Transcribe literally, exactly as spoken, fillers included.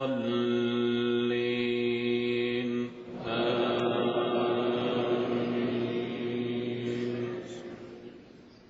المصلين آمين.